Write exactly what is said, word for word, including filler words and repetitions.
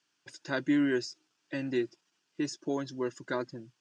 Of Tiberius ended, his points were forgotten.